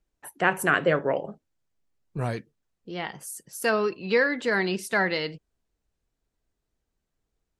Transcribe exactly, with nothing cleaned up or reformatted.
that's not their role. Right. Yes. So your journey started